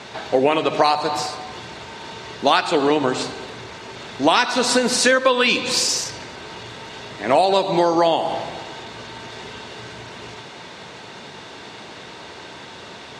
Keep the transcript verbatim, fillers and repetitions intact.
or one of the prophets. Lots of rumors. Lots of sincere beliefs. And all of them were wrong.